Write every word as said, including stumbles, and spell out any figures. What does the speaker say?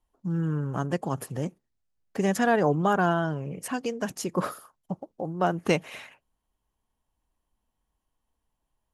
음, 안 될 것 같은데. 그냥 차라리 엄마랑 사귄다 치고 엄마한테